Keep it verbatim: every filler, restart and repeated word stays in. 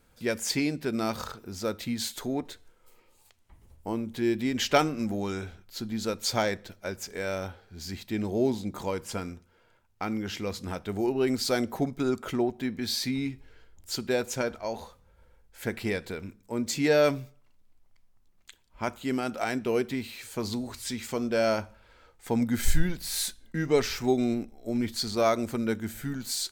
Jahrzehnte nach Saties Tod und äh, die entstanden wohl zu dieser Zeit, als er sich den Rosenkreuzern angeschlossen hatte, wo übrigens sein Kumpel Claude Debussy zu der Zeit auch verkehrte. Und hier hat jemand eindeutig versucht, sich von der, vom Gefühlsüberschwung, um nicht zu sagen von der Gefühlsübermacht